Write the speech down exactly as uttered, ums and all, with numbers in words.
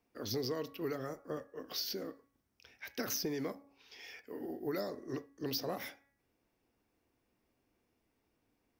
غزنزرت ولا حتى السينما ولا المسرح.